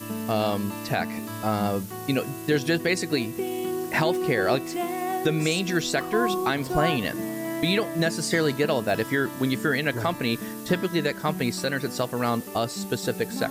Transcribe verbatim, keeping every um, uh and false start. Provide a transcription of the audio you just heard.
um, tech. Uh, you know, there's just basically healthcare, like the major sectors I'm playing in. But you don't necessarily get all of that. If you're when if you're in a company, typically that company centers itself around a specific sector.